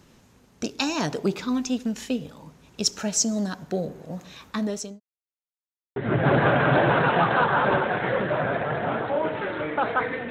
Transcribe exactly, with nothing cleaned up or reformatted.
The air that we can't even feel is pressing on that ball, and there's in...